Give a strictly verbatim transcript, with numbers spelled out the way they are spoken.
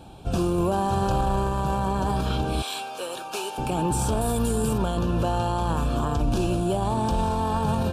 Buah terbitkan senyuman bahagia.